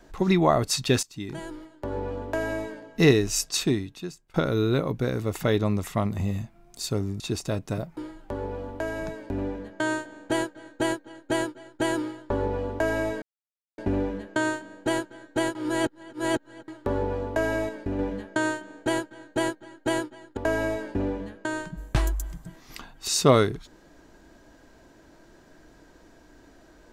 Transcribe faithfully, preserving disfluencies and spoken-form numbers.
probably what I would suggest to you is to just put a little bit of a fade on the front here. So just add that. So